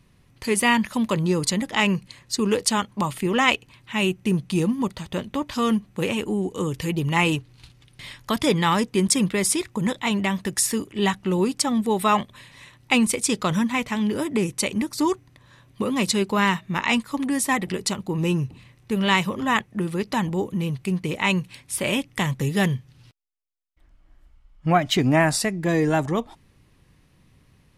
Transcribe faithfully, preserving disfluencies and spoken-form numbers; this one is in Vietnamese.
Thời gian không còn nhiều cho nước Anh, dù lựa chọn bỏ phiếu lại hay tìm kiếm một thỏa thuận tốt hơn với e u ở thời điểm này. Có thể nói tiến trình Brexit của nước Anh đang thực sự lạc lối trong vô vọng. Anh sẽ chỉ còn hơn hai tháng nữa để chạy nước rút. Mỗi ngày trôi qua mà Anh không đưa ra được lựa chọn của mình, tương lai hỗn loạn đối với toàn bộ nền kinh tế Anh sẽ càng tới gần. Ngoại trưởng Nga Sergei Lavrov